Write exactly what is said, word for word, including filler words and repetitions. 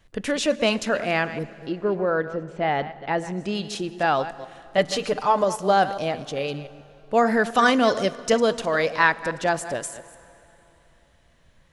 Patricia thanked her aunt with eager words and said, as indeed she felt, that she could almost love Aunt Jane for her final, if dilatory, act of justice.